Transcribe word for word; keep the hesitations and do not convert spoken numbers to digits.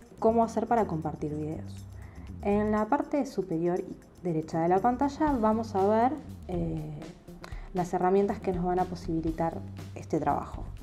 cómo hacer para compartir videos. En la parte superior derecha de la pantalla vamos a ver eh, las herramientas que nos van a posibilitar este trabajo.